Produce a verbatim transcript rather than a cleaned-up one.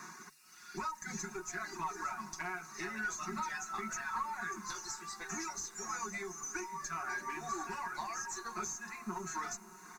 Welcome to the jackpot round, and here's tonight's feature prize. We'll spoil you big time in Florence, a city known for its